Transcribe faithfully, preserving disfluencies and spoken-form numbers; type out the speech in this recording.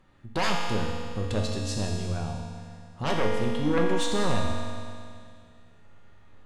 "Doctor," protested Samuel, "I don't think you understand."